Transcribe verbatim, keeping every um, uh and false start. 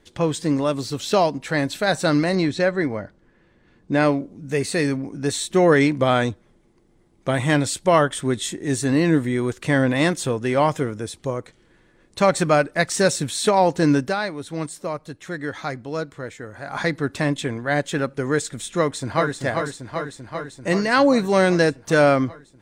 posting levels of salt and trans fats on menus everywhere. Now, they say this story by by Hannah Sparks, which is an interview with Karen Ansell, the author of this book, talks about excessive salt in the diet was once thought to trigger high blood pressure, hypertension, ratchet up the risk of strokes and heart attacks. And now we've learned that um,